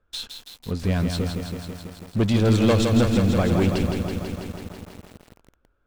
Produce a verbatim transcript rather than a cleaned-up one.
was the answer. But it has lost nothing by waiting.